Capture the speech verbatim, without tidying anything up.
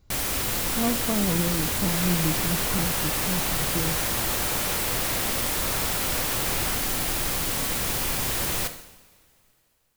How far away is Stanley Business Park Hotel from here?